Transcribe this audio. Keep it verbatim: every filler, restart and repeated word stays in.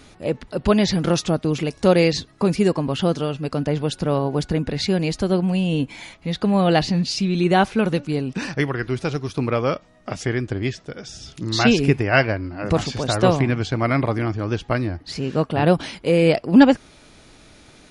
eh, pones en rostro a tus lectores, coincido con vosotros, me contáis vuestro vuestra impresión y es todo muy... es como la sensibilidad a flor de piel. Ay, porque tú estás acostumbrada a hacer entrevistas, más sí, que te hagan. Además, por supuesto. Estás los fines de semana en Radio Nacional de España. Sigo, claro. Eh, una vez